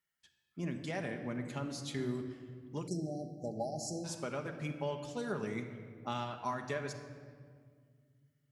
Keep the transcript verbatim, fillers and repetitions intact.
you know, get it when it comes to looking at the losses, but other people clearly uh, are devastated